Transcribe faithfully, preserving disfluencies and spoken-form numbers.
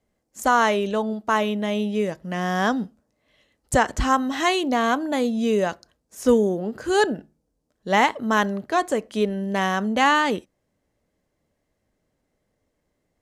ใส่ลงไปในเหยือกน้ำจะทำให้น้ำในเหยือกสูงขึ้นและมันก็จะกินน้ำได้